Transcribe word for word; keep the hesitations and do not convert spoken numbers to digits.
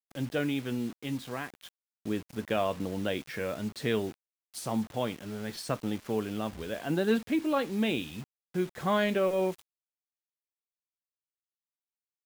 and don't even interact with the garden or nature until some point, and then they suddenly fall in love with it. And then there's people like me who kind of